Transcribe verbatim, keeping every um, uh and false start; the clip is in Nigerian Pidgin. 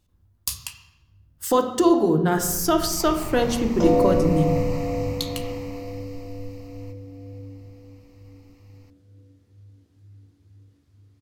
For Togo, na soft soft French people dey call the name.